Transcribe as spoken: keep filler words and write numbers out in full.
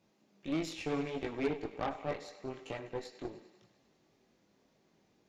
Please show me the way to Pathlight School Campus two.